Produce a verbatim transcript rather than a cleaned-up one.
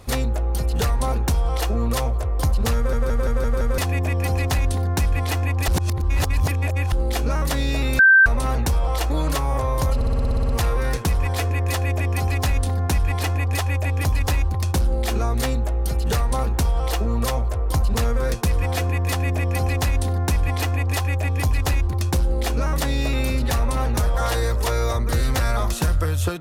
llaman uno nueve. La mía llaman uno nueve. La mía llaman uno nueve. La mía llaman, la calle fuego en primera. Siempre soy